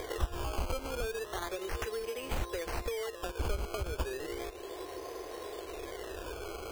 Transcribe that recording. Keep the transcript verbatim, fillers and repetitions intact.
Stimulated atoms to release their stored atomic energy.